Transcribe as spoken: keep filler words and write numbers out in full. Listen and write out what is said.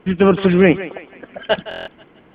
Christopher Silvey.